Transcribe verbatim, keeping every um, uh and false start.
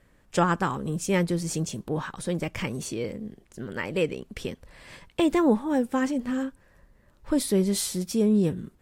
抓到你现在就是心情不好，所以你在看一些怎么哪一类的影片。诶但我后来发现它会随着时间也